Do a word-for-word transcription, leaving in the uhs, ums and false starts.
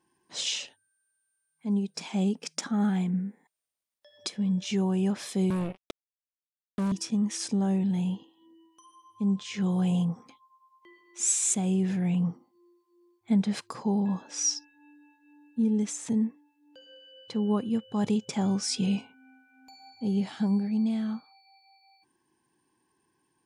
Shh. And you take time to enjoy your food, eating slowly, enjoying, savoring, and of course, you listen to what your body tells you. Are you hungry now?